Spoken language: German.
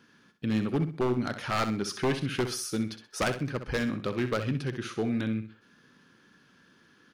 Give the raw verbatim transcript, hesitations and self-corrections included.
In den Rundbogenarkaden des Kirchenschiffs sind Seitenkapellen und darüber hinter geschwungenen